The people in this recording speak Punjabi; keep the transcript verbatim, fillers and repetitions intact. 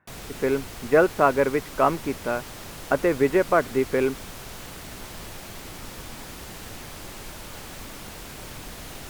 ਫਿਲਮ ਜਲ ਸਾਗਰ ਵਿੱਚ ਕੰਮ ਕੀਤਾ ਅਤੇ ਵਿਜੇ ਭੱਟ ਦੀ ਫਿਲਮ